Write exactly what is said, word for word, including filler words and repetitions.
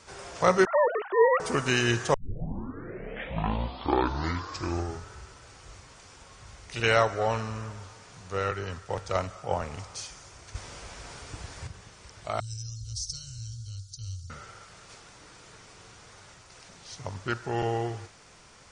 When we to the top, I need to clear one very important point. I understand that uh, some people